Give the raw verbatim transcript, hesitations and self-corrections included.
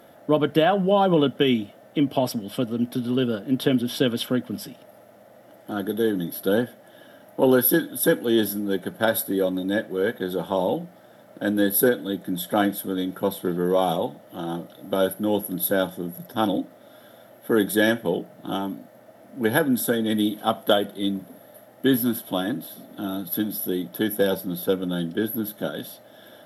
Robert Dow, why will it be impossible for them to deliver in terms of service frequency? Uh, good evening, Steve. Well, there simply isn't the capacity on the network as a whole, and there's certainly constraints within Cross River Rail, uh, both north and south of the tunnel. For example, um, we haven't seen any update in business plans uh, since the two thousand seventeen business case